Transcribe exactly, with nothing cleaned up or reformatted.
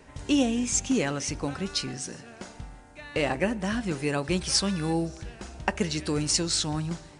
E eis que ela se concretiza. É agradável ver alguém que sonhou, acreditou em seu sonho